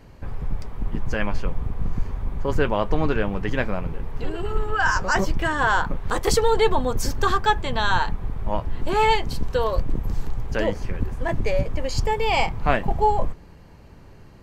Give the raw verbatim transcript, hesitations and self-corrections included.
言っちゃいましょう。そうすれば後戻りはもうできなくなるんで。うわマジか。私もでももうずっと測ってない。あえー、ちょっとじゃあいい機会です。待って、でも下で、はい、ここ